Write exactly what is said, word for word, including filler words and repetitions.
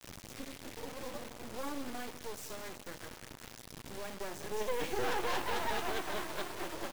One might feel sorry for her. One doesn't.